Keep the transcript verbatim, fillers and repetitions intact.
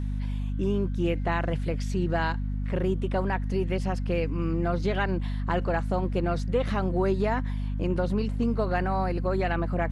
inquieta, reflexiva, crítica, una actriz de esas que mm, nos llegan al corazón, que nos dejan huella. En dos mil cinco ganó el Goya a la mejor actriz.